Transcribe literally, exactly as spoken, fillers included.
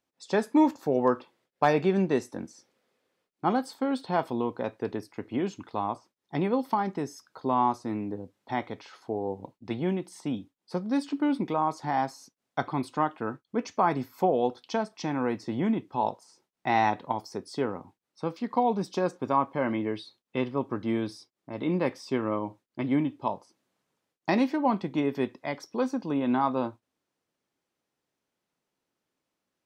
is just moved forward by a given distance. Now let's first have a look at the distribution class, and you will find this class in the package for the unit C. So the distribution class has a constructor which by default just generates a unit pulse at offset zero. So if you call this just without parameters, it will produce at index zero a unit pulse. And if you want to give it explicitly another